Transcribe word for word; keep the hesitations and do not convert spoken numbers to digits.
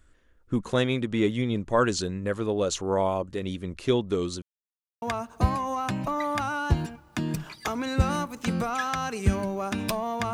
who, claiming to be a Union partisan, nevertheless robbed and even killed those of oh, I, oh, I, oh, I, I'm in love with your body, oh, I, oh, I.